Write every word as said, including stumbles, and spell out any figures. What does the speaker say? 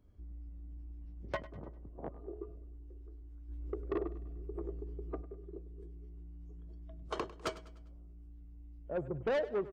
As the belt was